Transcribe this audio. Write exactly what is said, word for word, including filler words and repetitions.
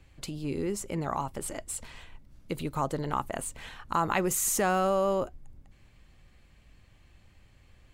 to use in their offices, if you called in an office. Um, I was so